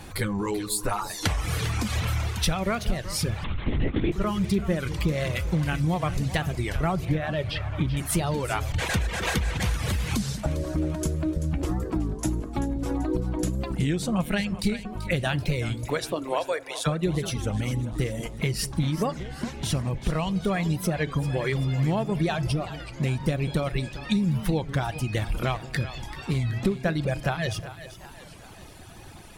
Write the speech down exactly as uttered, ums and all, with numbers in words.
Rock and roll style. Ciao Rockers, vi pronti perché una nuova puntata di Rock Garage inizia ora. Io sono Frankie ed anche in questo nuovo episodio decisamente estivo sono pronto a iniziare con voi un nuovo viaggio nei territori infuocati del rock in tutta libertà e